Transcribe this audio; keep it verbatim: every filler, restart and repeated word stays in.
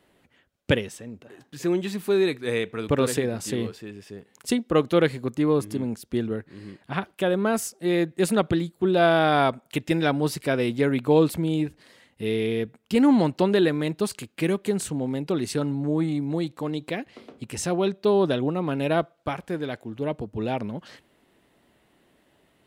presenta. Según yo sí fue direct, eh, productor Proceda, ejecutivo. Sí. Sí, sí, sí. Sí, productor ejecutivo uh-huh. Steven Spielberg. Uh-huh. Ajá, que además eh, es una película que tiene la música de Jerry Goldsmith. Eh, tiene un montón de elementos que creo que en su momento le hicieron muy, muy icónica y que se ha vuelto de alguna manera parte de la cultura popular, ¿no?